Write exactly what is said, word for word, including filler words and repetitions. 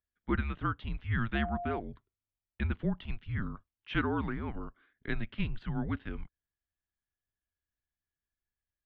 but in the thirteenth year they rebelled. In the fourteenth year, Chedorlaomer and the kings who were with him